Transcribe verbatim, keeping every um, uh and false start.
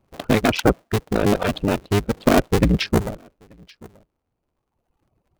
Trägerschaft bieten eine Alternative zur abhängigen Schule.